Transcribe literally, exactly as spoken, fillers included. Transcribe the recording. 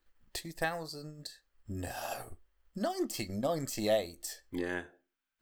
two thousand? No. nineteen ninety-eight. Yeah.